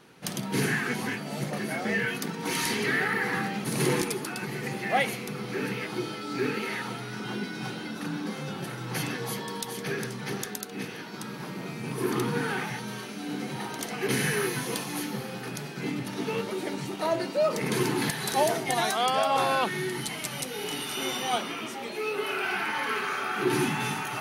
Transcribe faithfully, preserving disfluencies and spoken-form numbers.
Right. Oh my God.